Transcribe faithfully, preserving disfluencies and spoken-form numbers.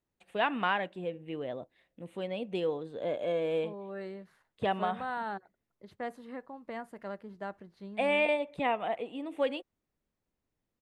que foi a Mara que reviveu ela. Não foi nem Deus. É, é, Foi, que a foi Mar... uma espécie de recompensa que ela quis dar pro Jim, né? É que a... E não foi nem